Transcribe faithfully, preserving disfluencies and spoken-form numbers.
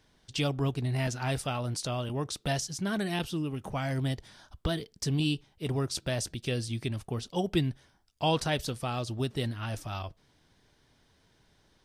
jailbroken and has iFile installed. It works best. It's not an absolute requirement, but to me, it works best because you can, of course, open all types of files within iFile.